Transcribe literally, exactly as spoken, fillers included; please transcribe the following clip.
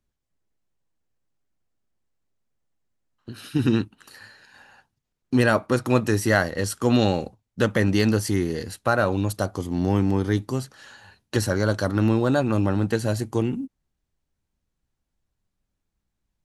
Mira, pues como te decía, es como dependiendo si es para unos tacos muy, muy ricos, que salga la carne muy buena, normalmente se hace con